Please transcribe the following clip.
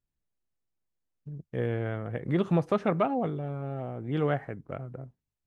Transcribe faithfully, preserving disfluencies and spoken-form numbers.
آه، جيل خمستاشر بقى ولا جيل واحد بقى ده؟